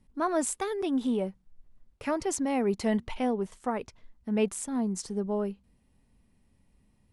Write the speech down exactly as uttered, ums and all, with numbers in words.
Mama's standing here." Countess Mary turned pale with fright and made signs to the boy.